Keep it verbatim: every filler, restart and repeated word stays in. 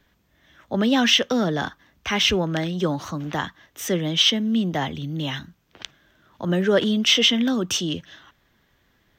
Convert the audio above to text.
我们要是饿了，他是我们永恒的赐人生命的灵粮。我们若因赤身肉体